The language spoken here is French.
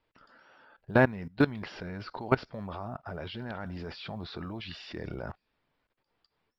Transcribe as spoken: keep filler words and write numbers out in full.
L'année deux mille seize correspondra à la généralisation de ce logiciel.